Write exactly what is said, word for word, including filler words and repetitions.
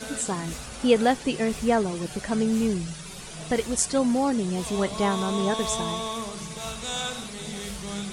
Inside, he had left the earth yellow with the coming noon, but it was still morning as he went down on the other side.